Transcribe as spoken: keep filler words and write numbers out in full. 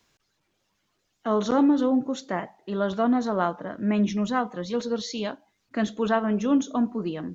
Els homes a un costat i les dones a l'altre, menys nosaltres i els Garcia, que ens posàvem junts on podíem.